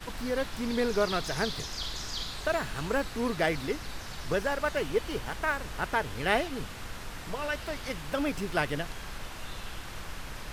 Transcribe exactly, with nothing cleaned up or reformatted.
रोकिएर किनमेल गर्न चाहन्थे, तर हाम्रा टुर गाइडले बजारबाट यति हतार हतार हिँडाए नि मलाई त एकदमै ठिक लागेन।